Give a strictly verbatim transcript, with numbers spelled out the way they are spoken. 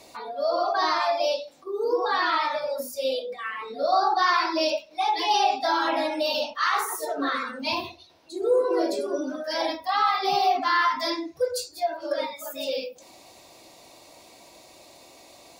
गालो वाले गुब्बारों से गालो वाले लगे दौड़ने आसमान में, झूम झूम कर काले बादल कुछ जंगल से